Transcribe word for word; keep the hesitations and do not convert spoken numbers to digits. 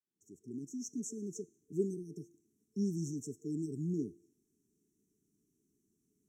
в климатическом Солнце в Эмиратах и везется в Каймер, но